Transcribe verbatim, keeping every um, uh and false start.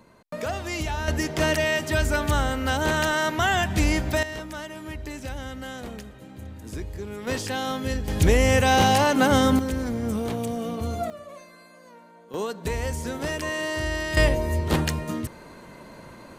कभी याद करे जो जमाना, माटी पे मर मिट जाना, जिक्र में शामिल मेरा नाम हो। ओ देश मेरे